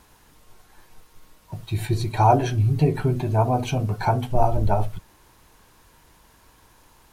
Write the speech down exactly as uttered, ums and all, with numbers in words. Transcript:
Ob die physikalischen Hintergründe damals schon bekannt waren, darf bezweifelt werden.